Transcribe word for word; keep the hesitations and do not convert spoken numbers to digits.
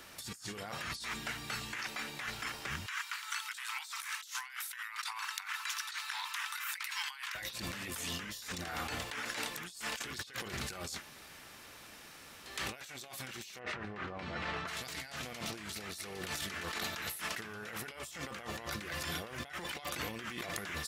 Let's see what happens. Activity is used now. Just try to check what it does. The electron is often too sharp or overwhelmed by it. Nothing happened when until used as lower than three rock. After every loud turn, the back rock can be activated. However, back rock can only be operated